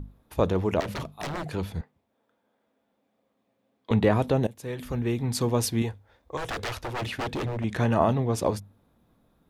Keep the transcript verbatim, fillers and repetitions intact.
Der wurde einfach angegriffen. Und der hat dann erzählt von wegen sowas wie, oh, der dachte, weil ich würde irgendwie, keine Ahnung, was aus